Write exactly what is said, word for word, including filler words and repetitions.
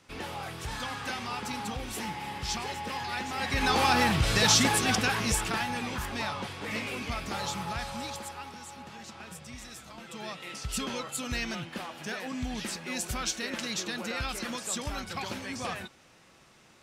Doktor Martin Thomsen, schaut noch einmal genauer hin. Der Schiedsrichter ist keine Luft mehr. Den Unparteiischen bleibt nichts anderes übrig, als dieses Traumtor zurückzunehmen. Der Unmut ist verständlich. Stenderas Emotionen kochen über.